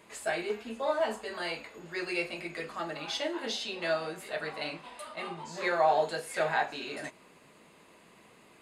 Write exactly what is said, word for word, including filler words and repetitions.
excited people has been like really, I think, a good combination, because she knows everything and we're all just so happy. And